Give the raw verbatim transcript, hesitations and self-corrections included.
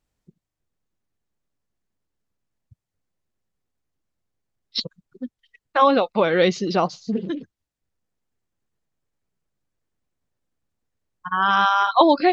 那为什么不回瑞士消失？啊，哦，我可以，